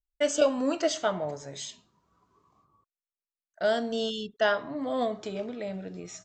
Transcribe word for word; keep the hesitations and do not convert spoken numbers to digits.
Conheceu muitas famosas. Anitta, um monte, eu me lembro disso.